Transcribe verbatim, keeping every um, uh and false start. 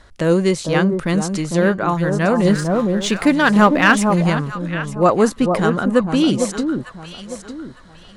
Though this young prince deserved all her notice, she could not help asking him what was become of the beast.